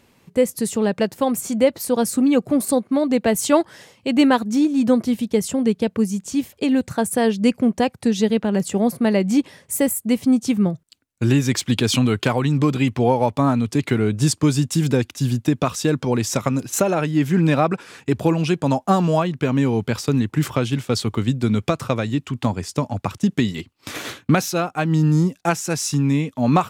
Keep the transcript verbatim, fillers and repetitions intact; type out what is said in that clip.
Le test sur la plateforme SIDEP sera soumis au consentement des patients et dès mardi, l'identification des cas positifs et le traçage des contacts gérés par l'assurance maladie cessent définitivement. Les explications de Caroline Baudry pour Europe un. A noté que le dispositif d'activité partielle pour les salariés vulnérables est prolongé pendant un mois. Il permet aux personnes les plus fragiles face au Covid de ne pas travailler tout en restant en partie payées. Mahsa Amini, assassiné en marque